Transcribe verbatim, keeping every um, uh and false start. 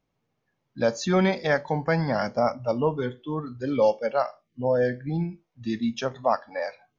L'azione è accompagnata dall'ouverture dell'opera "Lohengrin" di Richard Wagner.